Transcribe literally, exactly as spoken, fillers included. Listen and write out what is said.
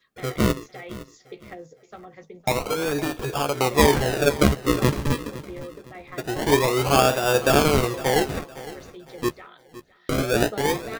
in the States because someone has been field that they had procedure done. But that